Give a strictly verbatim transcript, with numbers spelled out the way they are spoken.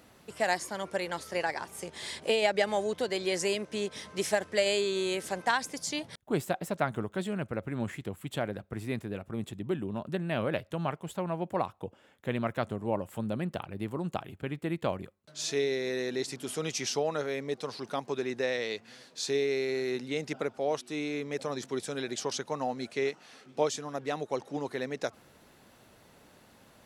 che restano per i nostri ragazzi e abbiamo avuto degli esempi di fair play fantastici. Questa è stata anche l'occasione per la prima uscita ufficiale da presidente della provincia di Belluno del neoeletto Marco Staunovo Polacco, che ha rimarcato il ruolo fondamentale dei volontari per il territorio. Se le istituzioni ci sono e mettono sul campo delle idee, se gli enti preposti mettono a disposizione le risorse economiche, poi se non abbiamo qualcuno che le metta